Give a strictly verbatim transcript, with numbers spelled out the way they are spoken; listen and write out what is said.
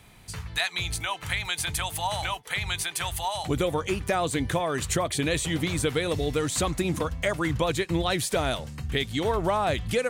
That means no payments until fall. No payments until fall. With over eight thousand cars, trucks, and S U Vs available, there's something for every budget and lifestyle. Pick your ride. Get it